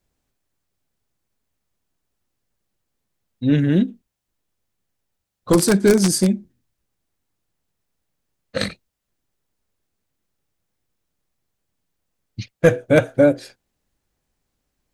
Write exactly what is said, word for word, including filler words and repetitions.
Uhum. Com certeza, sim.